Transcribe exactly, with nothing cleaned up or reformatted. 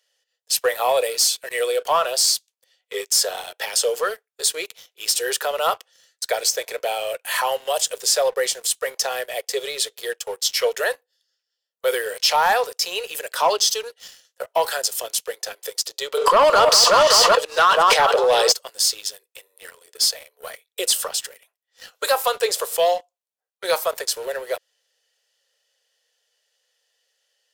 The spring holidays are nearly upon us. It's uh, Passover this week. Easter is coming up. It's got us thinking about how much of the celebration of springtime activities are geared towards children. Whether you're a child, a teen, even a college student, there are all kinds of fun springtime things to do. But grown-ups have not capitalized on the season in nearly the same way. It's frustrating. We got fun things for fall. We got fun things for winter. We got